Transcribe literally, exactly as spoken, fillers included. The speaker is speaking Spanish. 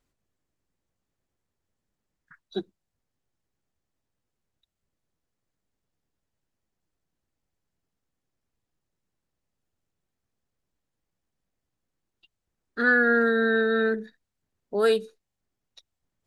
Mm, uy.